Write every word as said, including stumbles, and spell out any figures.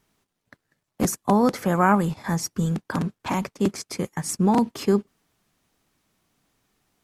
This old Ferrari has been compacted to a small cube.